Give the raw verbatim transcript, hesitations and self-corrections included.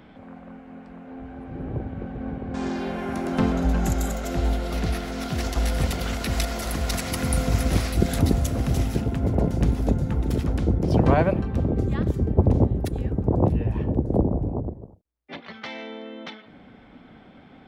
Surviving? Yeah. You? Yeah.